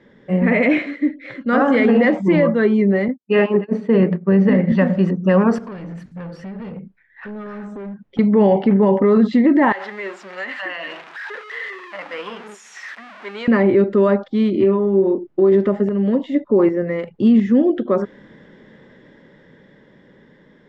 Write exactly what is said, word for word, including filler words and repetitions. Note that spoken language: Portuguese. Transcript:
Ah, É. é? Nossa, e Nossa, ainda bem é de cedo boa. aí, né? E ainda é cedo, pois é, já fiz até umas coisas pra você ver. Nossa, que bom, que bom. Produtividade mesmo, né? É, é bem isso. Menina, eu tô aqui, eu hoje eu tô fazendo um monte de coisa, né? E junto com as